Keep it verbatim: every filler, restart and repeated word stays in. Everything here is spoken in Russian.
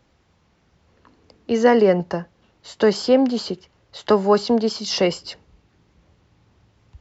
изолента сто семьдесят сто восемьдесят шесть